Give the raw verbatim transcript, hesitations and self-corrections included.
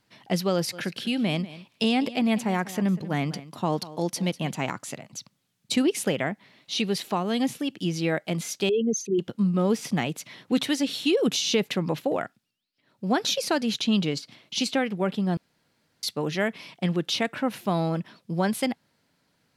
as well as curcumin and an antioxidant blend called Ultimate Antioxidant. Two weeks later, she was falling asleep easier and staying asleep most nights, which was a huge shift from before. Once she saw these changes, she started working on exposure and would check her phone once an hour